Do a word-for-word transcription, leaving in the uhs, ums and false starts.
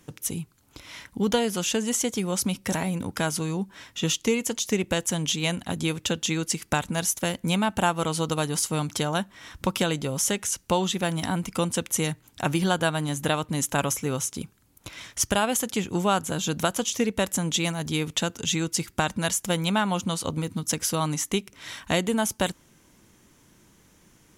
Údaje zo šesťdesiatosem krajín ukazujú, že štyridsaťštyri percent žien a dievčat žijúcich v partnerstve nemá právo rozhodovať o svojom tele, pokiaľ ide o sex, používanie antikoncepcie a vyhľadávanie zdravotnej starostlivosti. V správe sa tiež uvádza, že dvadsaťštyri percent žien a dievčat žijúcich v partnerstve nemá možnosť odmietnúť sexuálny styk a jedenásť percent